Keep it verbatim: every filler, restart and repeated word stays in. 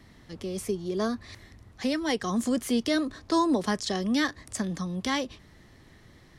嘅事宜啦，係因為港府至今都無法掌握陳同佳